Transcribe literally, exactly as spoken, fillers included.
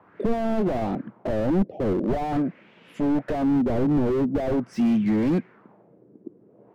瓜環港島灣附近有冇幼稚園？